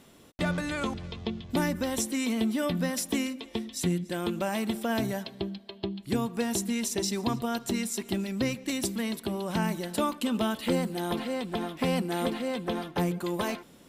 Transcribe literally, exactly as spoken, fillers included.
My bestie and your bestie sit down by the fire. Your bestie says she want parties, so can we make these flames go higher? Talking about hey now, hey now, hey now, hey now. I go, I